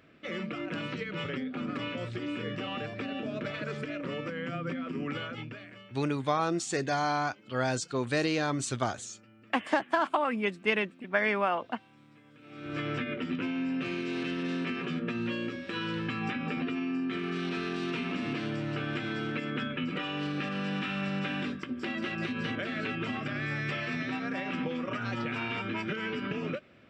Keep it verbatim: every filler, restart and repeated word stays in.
Para siempre, amos y señores, el poder se rodea de adulantes. Vunuvam seda razgoveriam s vás. Oh, you did it very well.